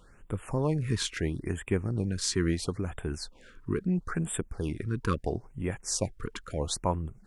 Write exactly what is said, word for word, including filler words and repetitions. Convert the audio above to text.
The following history is given in a series of letters, written principally in a double yet separate correspondence.